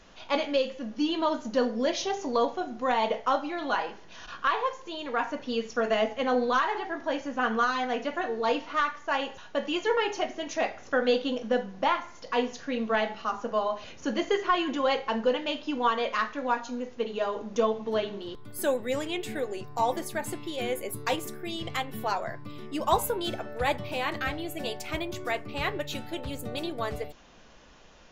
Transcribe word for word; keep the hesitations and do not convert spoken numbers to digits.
and it makes the most delicious loaf of bread of your life. I have seen recipes for this in a lot of different places online, like different life hack sites, but these are my tips and tricks for making the best ice cream bread possible. So this is how you do it. I'm gonna make you want it after watching this video. Don't blame me. So really and truly, all this recipe is, is ice cream and flour. You also need a bread pan. I'm using a ten inch bread pan, but you could use mini ones if